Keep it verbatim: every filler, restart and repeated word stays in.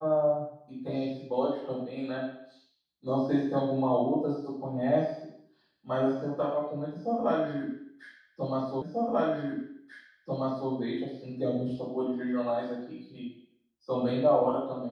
E tem esse bode também, né? Não sei se tem alguma outra, se tu conhece, mas assim, eu tava com muita saudade de tomar sorvete, saudade de tomar sorvete, assim, tem alguns sabores regionais aqui que são bem da hora também.